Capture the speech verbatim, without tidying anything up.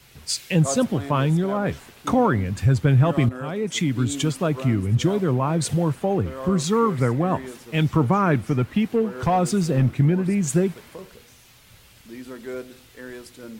and simplifying your life. Corient has been helping high achievers just like you enjoy their lives more fully, preserve their wealth, and provide for the people, causes, and communities they... These are good areas to invest.